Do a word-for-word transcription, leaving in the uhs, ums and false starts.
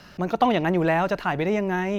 มันก็ต้องอย่างนั้นอยู่แล้วจะถ่ายไปได้ยังไง